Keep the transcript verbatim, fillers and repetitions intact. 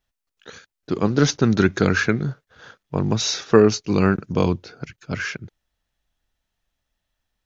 To understand recursion, one must first learn about recursion.